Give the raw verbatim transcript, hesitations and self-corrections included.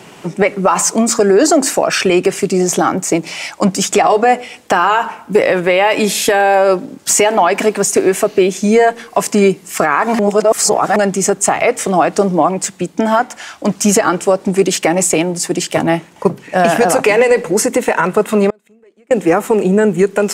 was unsere Lösungsvorschläge für dieses Land sind. Und ich glaube, da wäre ich äh, sehr neugierig, was die ÖVP hier auf die Fragen oder auf Sorgen dieser Zeit von heute und morgen zu bieten hat. Und diese Antworten würde ich gerne sehen und das würde ich gerne Gut, äh, Ich würde so gerne eine positive Antwort von jemandem finden, weil irgendwer von Ihnen wird dann